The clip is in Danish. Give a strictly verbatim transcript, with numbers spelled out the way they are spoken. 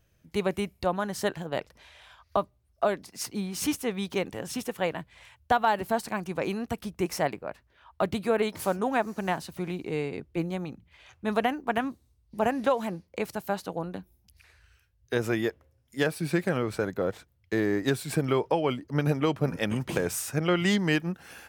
det var det, dommerne selv havde valgt. Og, og i sidste weekend, eller sidste fredag, der var det første gang, de var inde, der gik det ikke særlig godt. Og det gjorde det ikke for nogen af dem på nær, selvfølgelig øh, Benjamin. Men hvordan, hvordan, hvordan lå han efter første runde? Altså, jeg, jeg synes ikke, han lå særlig godt. Jeg synes, han lå over, men han lå på en anden plads. Han lå lige i midten.